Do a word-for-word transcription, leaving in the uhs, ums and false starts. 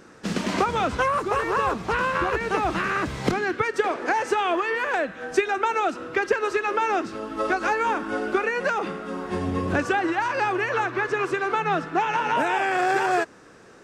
¡Vamos! ¡Corriendo! ¡Corriendo! ¡Con el pecho! ¡Eso! ¡Muy bien! ¡Sin las manos! ¡Cachando sin las manos! ¡Ahí va! ¡Corriendo! ¡Esa ya, Gabriela! ¡Cáchalo sin las manos! ¡No, no, no! ¡Eh!